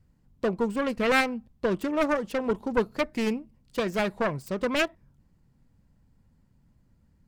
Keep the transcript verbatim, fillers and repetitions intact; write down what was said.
Tổng cục Du lịch Thái Lan tổ chức lễ hội trong một khu vực khép kín trải dài khoảng sáu trăm mét.